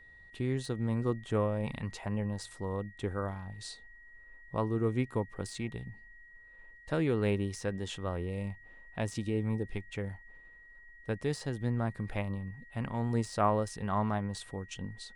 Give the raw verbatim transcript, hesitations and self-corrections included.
Tears of mingled joy and tenderness flowed to her eyes, while Ludovico proceeded. "Tell your lady," said the Chevalier, as he gave me the picture, "that this has been my companion, and only solace in all my misfortunes.